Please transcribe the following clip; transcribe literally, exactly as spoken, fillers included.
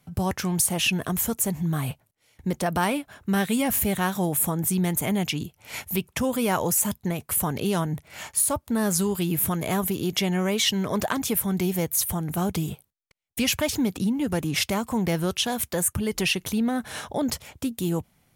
Boardroom Session am vierzehnten Mai. Mit dabei Maria Ferraro von Siemens Energy, Viktoria Osatnek von E.ON, Sopna Suri von R W E Generation und Antje von Dewitz von Vaude. Wir sprechen mit Ihnen über die Stärkung der Wirtschaft, das politische Klima und die Geopolitik.